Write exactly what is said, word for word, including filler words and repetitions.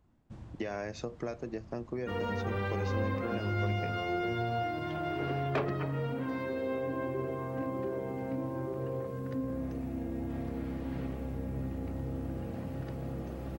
Ya esos platos ya están cubiertos, eso, por eso no hay problema, porque...